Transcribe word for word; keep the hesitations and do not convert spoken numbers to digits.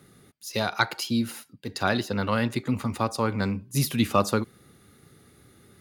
sehr aktiv beteiligt an der Neuentwicklung von Fahrzeugen, dann siehst du die Fahrzeuge